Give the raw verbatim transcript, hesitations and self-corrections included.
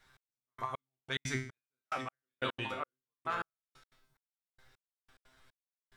maar bezig met